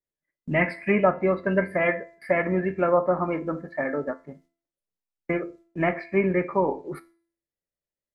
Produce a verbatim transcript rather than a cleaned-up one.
Next reel आती है, उसके अंदर सैड सैड म्यूजिक लगा होता है, हम एकदम से सैड हो जाते हैं। फिर नेक्स्ट रील देखो, उस